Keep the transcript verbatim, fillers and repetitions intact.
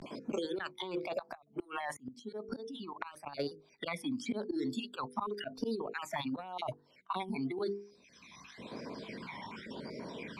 หรือหลักเกณฑ์การกำกับดูแลสินเชื่อเพื่อที่อยู่อาศัยและสินเชื่ออื่นที่เกี่ยวข้องกับที่อยู่อาศัยว่าไม่เห็นด้วย